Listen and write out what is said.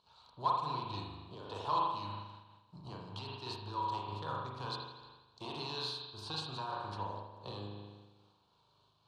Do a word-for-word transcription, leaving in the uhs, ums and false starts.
What can we do, you know, to help you, you know, get this bill taken care of? Because it is, the system's out of control. And